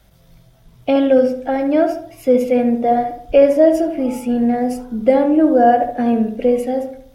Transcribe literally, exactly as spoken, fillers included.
En los años sesenta esas oficinas dan lugar a empresas